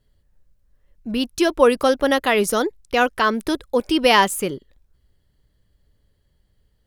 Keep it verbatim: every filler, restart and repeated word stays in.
বিত্তীয় পৰিকল্পনাকাৰীজন তেওঁৰ কামটোত অতি বেয়া আছিল